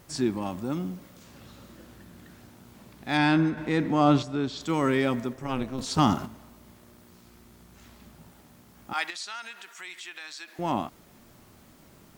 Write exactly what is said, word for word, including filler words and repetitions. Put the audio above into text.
of them. And it was the story of the prodigal son. I decided to preach it as it was.